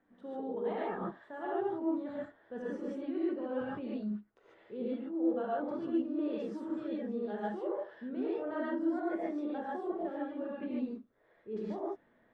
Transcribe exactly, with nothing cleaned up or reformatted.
taux horaire, ça va leur convenir, parce que c'est mieux que dans leur pays. Et du coup, on va, entre guillemets, souffrir d'immigration, mais on a besoin de cette immigration pour faire vivre le pays. Et je pense